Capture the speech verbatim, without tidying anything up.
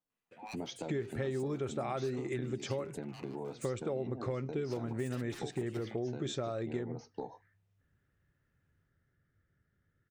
periode, der startede i elleve tolv. Første år med Conte, hvor man vinder mesterskabet og går ubesejret igennem.